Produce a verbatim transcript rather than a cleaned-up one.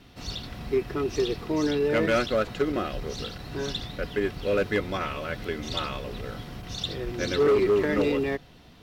You come to the corner there? Come down, so that's two miles over there. Huh? That'd be, well, that'd be a mile, actually a mile over there. And then the road goes north.